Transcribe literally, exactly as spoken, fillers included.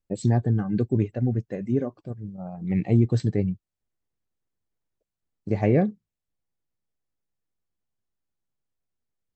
سمعت ان عندكم بيهتموا بالتقدير اكتر من اي قسم تاني. دي حقيقة؟